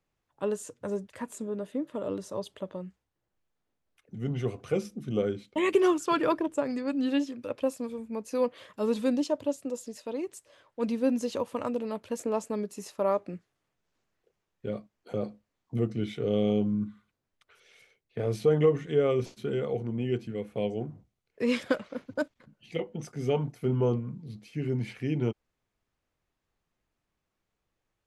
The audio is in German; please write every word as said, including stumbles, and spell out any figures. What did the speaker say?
Alles, also die Katzen würden auf jeden Fall alles ausplappern. Die würden dich auch erpressen vielleicht. Ja, ja, genau, das wollte ich auch gerade sagen. Die würden dich richtig erpressen mit Informationen. Also die würden dich erpressen, dass du es verrätst. Und die würden sich auch von anderen erpressen lassen, damit sie es verraten. Ja, ja, wirklich. Ähm, ja, das wäre, glaube ich, eher, das wäre eher auch eine negative Erfahrung. Ja. Ich glaube, insgesamt will man so Tiere nicht reden